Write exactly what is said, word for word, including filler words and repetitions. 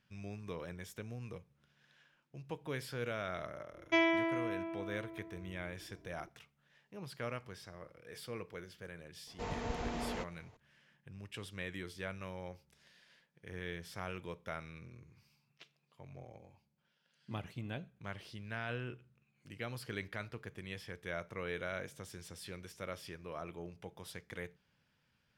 mundo, en este mundo. Un poco eso era, yo creo, el poder que tenía ese teatro. Digamos que ahora pues eso lo puedes ver en el cine, en televisión, en, en muchos medios. Ya no eh, es algo tan como... ¿Marginal? Marginal. Digamos que el encanto que tenía ese teatro era esta sensación de estar haciendo algo un poco secreto.